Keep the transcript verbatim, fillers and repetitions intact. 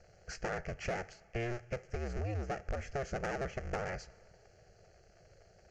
stack of chips, and it's these wings that push their survivorship dice.